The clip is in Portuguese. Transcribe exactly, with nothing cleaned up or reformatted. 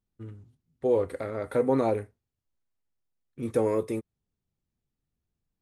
Hum. Pô, a carbonara. Então, eu tenho.